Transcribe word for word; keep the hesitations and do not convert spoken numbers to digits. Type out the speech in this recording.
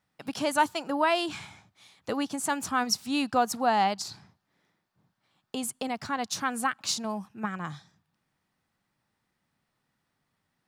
Because I think the way that we can sometimes view God's word is in a kind of transactional manner.